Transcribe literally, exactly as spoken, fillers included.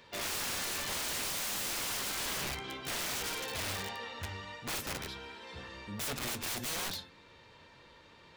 Dos, dos días.